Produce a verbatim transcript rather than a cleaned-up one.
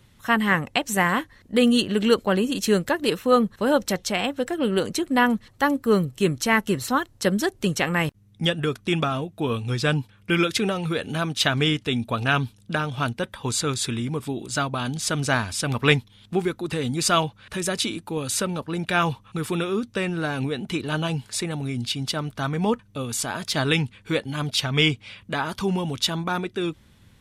khan hàng ép giá, đề nghị lực lượng quản lý thị trường các địa phương phối hợp chặt chẽ với các lực lượng chức năng, tăng cường kiểm tra kiểm soát, chấm dứt tình trạng này. Nhận được tin báo của người dân, lực lượng chức năng huyện Nam Trà My, tỉnh Quảng Nam đang hoàn tất hồ sơ xử lý một vụ giao bán sâm giả sâm ngọc linh. Vụ việc cụ thể như sau: thấy giá trị của sâm ngọc linh cao, người phụ nữ tên là Nguyễn Thị Lan Anh, sinh năm một nghìn chín trăm tám mươi mốt, ở xã Trà Linh, huyện Nam Trà My đã thu mua một trăm ba mươi tư